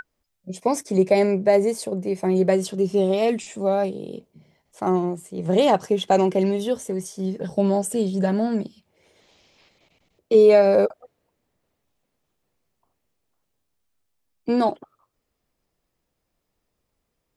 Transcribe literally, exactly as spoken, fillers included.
Je pense qu'il est quand même basé sur des, enfin, il est basé sur des faits réels, tu vois, et enfin, c'est vrai. Après, je sais pas dans quelle mesure, c'est aussi romancé, évidemment, mais et euh, non,